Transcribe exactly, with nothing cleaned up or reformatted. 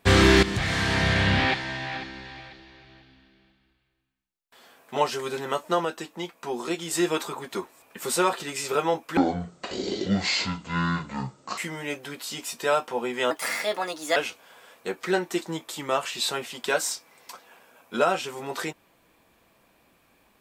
Bon, je vais vous donner maintenant ma technique pour aiguiser votre couteau. Il faut savoir qu'il existe vraiment plein de procédés, de cumuler d'outils, et cetera pour arriver à un très bon aiguisage. Il y a plein de techniques qui marchent, qui sont efficaces. Là, je vais vous montrer